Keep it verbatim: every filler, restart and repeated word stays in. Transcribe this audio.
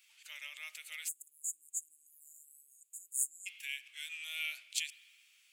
care arată care sunt în